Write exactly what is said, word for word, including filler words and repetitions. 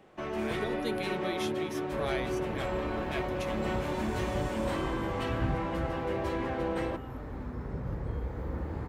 I don't think anybody should be surprised at, at the change.